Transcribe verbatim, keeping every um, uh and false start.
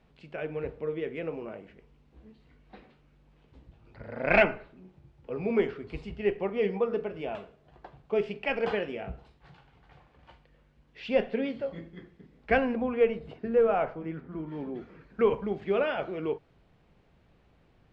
Citavimo nesporově jenom u nájži. Ram! Ol mumeshu, che si tira por via in molde perdial. Coi fi quatre perdial. Si è truito, can bulgari levato di lu lu lu, lu lu fiolato e lu.